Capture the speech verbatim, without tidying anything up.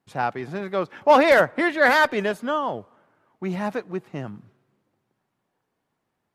happy. And it goes, well, here, here's your happiness. No, we have it with Him.